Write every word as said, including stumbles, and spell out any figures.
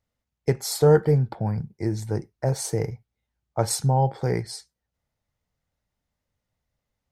Its starting point is the essay "A Small Place".